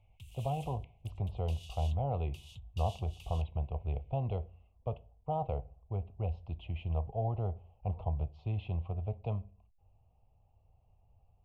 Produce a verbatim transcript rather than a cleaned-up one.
The Bible is concerned primarily not with punishment of the offender, but rather with restitution of order and compensation for the victim.